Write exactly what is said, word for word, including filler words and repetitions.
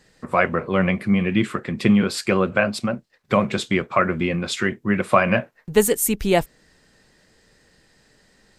vibrant learning community for continuous skill advancement. Don't just be a part of the industry, redefine it. Visit C P F